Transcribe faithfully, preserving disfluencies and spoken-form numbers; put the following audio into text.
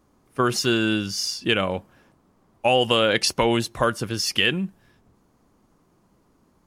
versus, you know, all the exposed parts of his skin.